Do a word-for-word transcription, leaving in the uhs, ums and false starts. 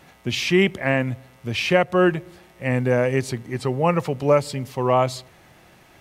the sheep and the shepherd, and uh, it's a, it's a wonderful blessing for us.